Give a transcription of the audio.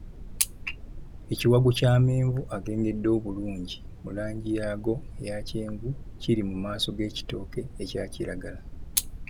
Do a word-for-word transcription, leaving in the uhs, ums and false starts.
Ekiwagu ky'amenvu agengedde obulungi mu langi yaago eya kyenvu kiri mu maaso g'ekitooke ekya kiragala.